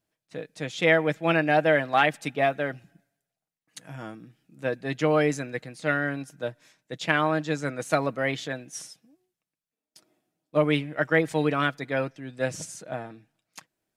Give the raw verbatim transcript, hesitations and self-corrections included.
to, to share with one another in life together um, the, the joys and the concerns, the, the challenges and the celebrations. Lord, we are grateful we don't have to go through this um,